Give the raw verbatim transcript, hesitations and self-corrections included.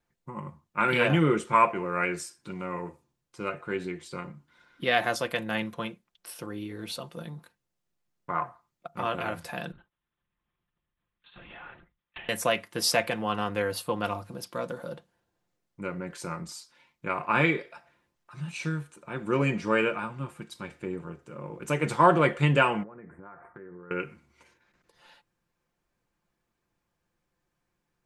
Huh. I mean, I Yeah. knew it was popular. I just didn't know to that crazy extent. Yeah, it has like a nine point three or something Wow. out, out Okay. of ten. So yeah. It's like the second one on there is Full Metal Alchemist Brotherhood. That makes sense. Yeah, I I'm not sure if I really enjoyed it. I don't know if it's my favorite though. It's like it's hard to like pin down one exact favorite.